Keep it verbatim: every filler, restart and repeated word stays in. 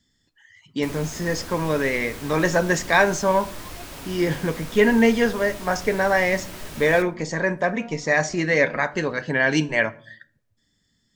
Y entonces es como de, no les dan descanso y lo que quieren ellos ve- más que nada es ver algo que sea rentable y que sea así de rápido, que generar dinero.